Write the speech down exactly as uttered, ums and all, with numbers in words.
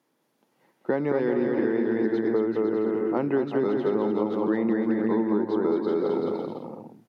Granularity varies with exposure. Underexposed film looks grainier than overexposed film.